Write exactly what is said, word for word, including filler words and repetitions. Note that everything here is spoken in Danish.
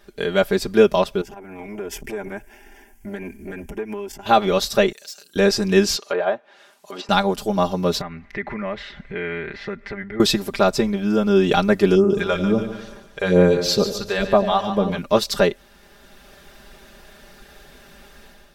i hvert fald etableret bagspil, så har vi nogen, der supplerer med. Men, men på den måde, så har vi også tre, altså Lasse, Niels og jeg, og vi snakker utrolig meget håndbold sammen. Det er kun os, øh, så, så vi behøver sikkert forklare tingene videre ned i andre gelede eller videre. Øh, så, så det er bare meget håndbold, men også tre.